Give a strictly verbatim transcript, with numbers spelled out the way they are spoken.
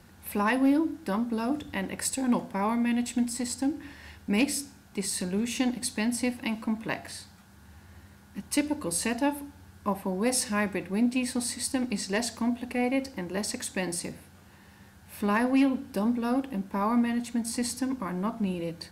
Flywheel, dump load and external power management system makes this solution expensive and complex. A typical setup of a W E S hybrid wind diesel system is less complicated and less expensive. Flywheel, dump load and power management system are not needed.